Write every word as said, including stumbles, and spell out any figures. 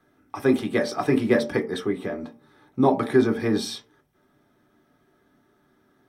I think he gets. I think he gets picked this weekend, not because of his